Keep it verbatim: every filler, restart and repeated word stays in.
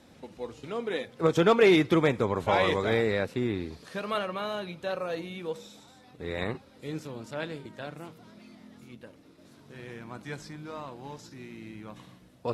¿Por su nombre? Por su nombre y instrumento, por favor, porque así... Germán Armada, guitarra y voz. Bien. Enzo González, guitarra y guitarra. Eh, Matías Silva, voz y bajo.